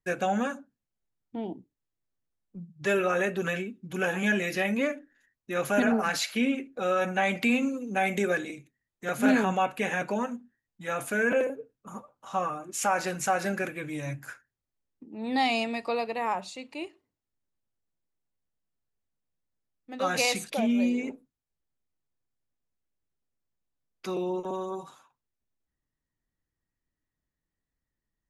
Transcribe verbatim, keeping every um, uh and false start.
देता हूं मैं। हम्म। दिल वाले दुल्हन दुल्हनिया ले जाएंगे, या फिर हम्म। आशिकी नाइनटीन नाइनटी वाली, या फिर हम्म। हम आपके हैं कौन, या फिर हाँ हाँ, साजन साजन करके भी है एक। नहीं, मेरे को लग रहा है आशिकी। मैं तो गैस आशिकी। कर रही हूँ। तो